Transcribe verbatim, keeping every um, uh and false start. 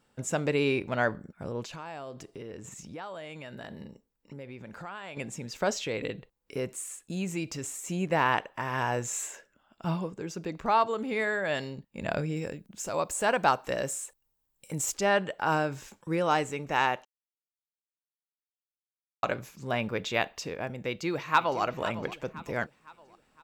When somebody, when our, our little child is yelling and then maybe even crying and seems frustrated, it's easy to see that as, oh, there's a big problem here. And, you know, he's so upset about this. Instead of realizing that a lot of language yet to, I mean, they do have a lot of language, but they aren't